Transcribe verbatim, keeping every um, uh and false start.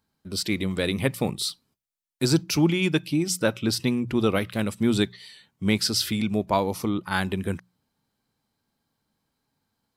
the stadium wearing headphones. Is it truly the case that listening to the right kind of music makes us feel more powerful and in control?